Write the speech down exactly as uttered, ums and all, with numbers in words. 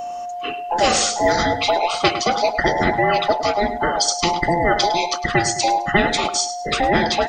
This largely affected the collaborative developers and coordinate Christian projects created